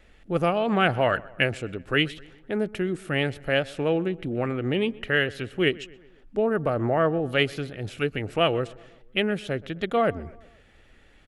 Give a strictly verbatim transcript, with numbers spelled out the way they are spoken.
"With all my heart," answered the priest, and the two friends passed slowly to one of the many terraces which, bordered by marble vases and sleeping flowers, intersected the garden.